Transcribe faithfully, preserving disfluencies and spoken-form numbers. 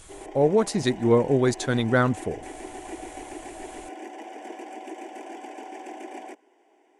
Or what is it you are always turning round for?